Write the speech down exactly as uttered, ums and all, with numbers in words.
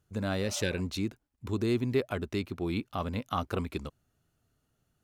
വൃദ്ധനായ ശരൺജീത് ഭുദേവിന്റെ അടുത്തേക്ക് പോയി അവനെ ആക്രമിക്കുന്നു.